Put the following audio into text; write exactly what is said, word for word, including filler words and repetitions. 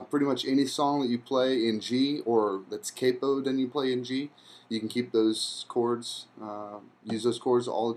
pretty much any song that you play in G or that's capoed and you play in G, you can keep those chords, uh, use those chords all the time.